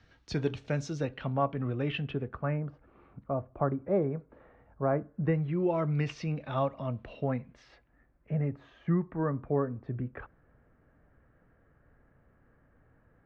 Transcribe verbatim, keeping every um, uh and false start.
to the defenses that come up in relation to the claims of party A, right, then you are missing out on points. And it's super important to be